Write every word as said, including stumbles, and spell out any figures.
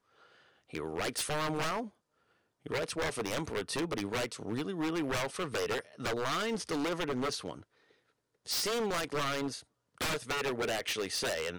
He writes for him well. He writes well for the Emperor, too, but he writes really, really well for Vader. The lines delivered in this one seem like lines Darth Vader would actually say, and